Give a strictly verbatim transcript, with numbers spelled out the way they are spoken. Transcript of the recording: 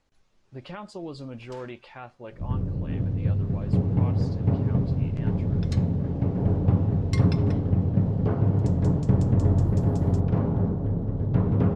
The council was a majority Catholic enclave in the otherwise Protestant county Antrim.